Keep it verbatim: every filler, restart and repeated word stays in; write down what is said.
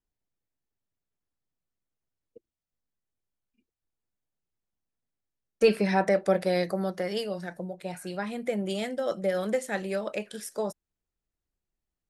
Sí, fíjate, porque como te digo, o sea, como que así vas entendiendo de dónde salió X cosa.